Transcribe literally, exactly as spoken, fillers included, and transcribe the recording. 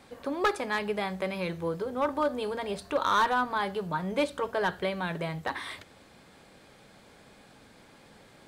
ತುಂಬ ಚೆನ್ನಾಗಿದೆ ಅಂತಲೇ ಹೇಳ್ಬೋದು. ನೋಡ್ಬೋದು ನೀವು ನಾನು ಎಷ್ಟು ಆರಾಮಾಗಿ ಒಂದೇ ಸ್ಟ್ರೋಕಲ್ಲಿ ಅಪ್ಲೈ ಮಾಡಿದೆ ಅಂತ.